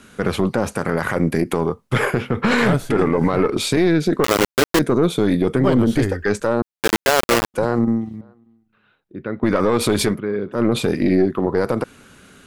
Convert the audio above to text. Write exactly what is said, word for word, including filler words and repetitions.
Me resulta hasta relajante y todo. Pero, ah, ¿sí? pero lo malo... Sí, sí, con la anestesia y todo eso. Y yo tengo bueno, un dentista sí. que es tan delicado, tan... y tan cuidadoso y siempre tal, no sé, y como que da tanta...